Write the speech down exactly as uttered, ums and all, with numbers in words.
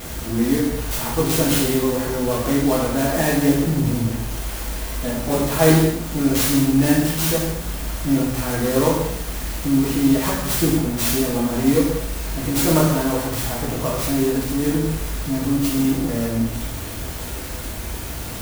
weeye xaqoodan iyo waa qayb wada aad iyo muhiim ah oo tahay in la siinaantiisa in la taageero in wixii xaq suuqu la mariyo laakiin kama taana waxa xaqada ku aqoonaysa in runtii